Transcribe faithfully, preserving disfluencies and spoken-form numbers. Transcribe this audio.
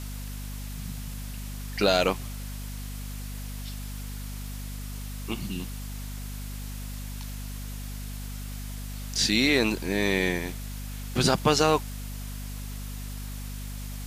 Claro. Ujú. Sí, en- eh, pues ha pasado